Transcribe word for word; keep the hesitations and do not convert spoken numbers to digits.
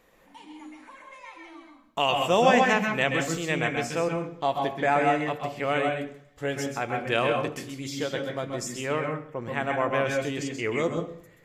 Although I have never seen an episode of The Valiant of the Heroic Prince Amundel, the T V show that came out this year from Hanna-Barbera Studios Europe,